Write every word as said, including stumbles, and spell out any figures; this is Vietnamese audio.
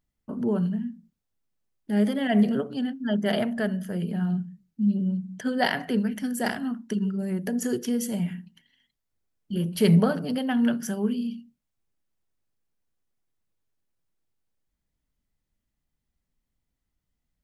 Nó buồn đấy. Đấy, thế nên là những lúc như thế này thì em cần phải ờ, ừm, thư giãn, tìm cách thư giãn hoặc tìm người tâm sự chia sẻ để chuyển bớt những cái năng lượng xấu đi.